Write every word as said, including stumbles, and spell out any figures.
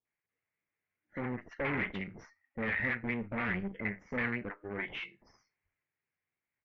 From its origins, there have been buying and selling operations.